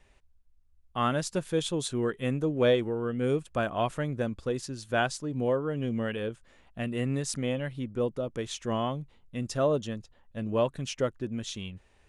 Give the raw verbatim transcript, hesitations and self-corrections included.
Honest officials who were in the way were removed by offering them places vastly more remunerative, and in this manner he built up a strong, intelligent, and well-constructed machine.